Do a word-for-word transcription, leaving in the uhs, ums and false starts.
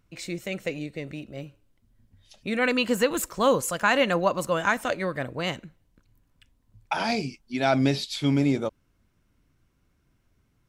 makes you think that you can beat me. You know what I mean? Because it was close. Like, I didn't know what was going on. I thought you were going to win. I, you know, I missed too many of those.